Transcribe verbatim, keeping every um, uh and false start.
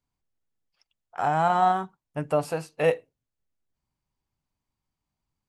Ah, entonces, eh,